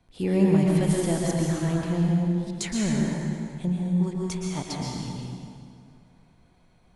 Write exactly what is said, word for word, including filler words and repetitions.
Hearing my footsteps behind him, he turned and looked at me.